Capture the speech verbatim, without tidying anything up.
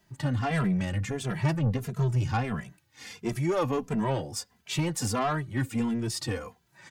Ton hiring managers are having difficulty hiring. If you have open roles, chances are you're feeling this too.